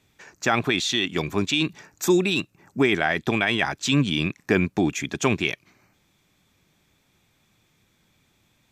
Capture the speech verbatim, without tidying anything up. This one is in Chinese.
将会是永丰金租赁未来东南亚经营跟布局的重点。